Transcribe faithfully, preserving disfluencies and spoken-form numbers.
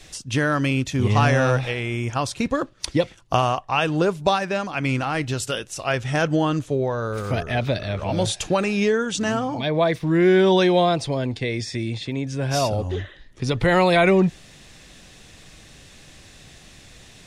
Jeremy to yeah. hire a housekeeper. Yep. Uh, I live by them. I mean, I just, it's, I've had one for forever, ever. almost twenty years now. My wife really wants one, Casey. She needs the help. Because so. apparently I don't